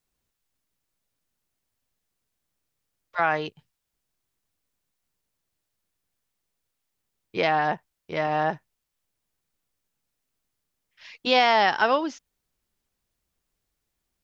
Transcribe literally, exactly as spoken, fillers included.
Right. Yeah. Yeah. Yeah. I've always